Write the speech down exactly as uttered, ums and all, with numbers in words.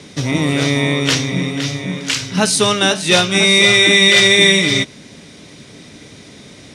حسنت جمیع